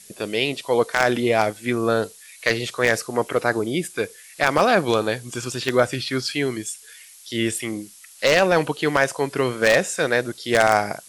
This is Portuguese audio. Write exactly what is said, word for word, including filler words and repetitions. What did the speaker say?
também, de colocar ali a vilã que a gente conhece como a protagonista, é a Malévola, né? Não sei se você chegou a assistir os filmes. Que, assim, ela é um pouquinho mais controversa, né, do que a,